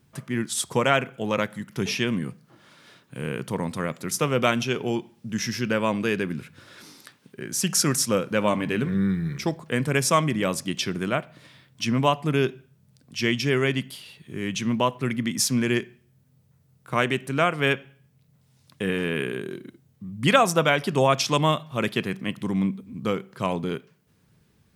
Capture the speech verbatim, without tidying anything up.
artık bir skorer olarak yük taşıyamıyor e, Toronto Raptors'ta ve bence o düşüşü devam da edebilir. E, Sixers'la devam edelim. Hmm. Çok enteresan bir yaz geçirdiler. Jimmy Butler'ı, J J Redick, e, Jimmy Butler gibi isimleri kaybettiler ve e, biraz da belki doğaçlama hareket etmek durumunda kaldı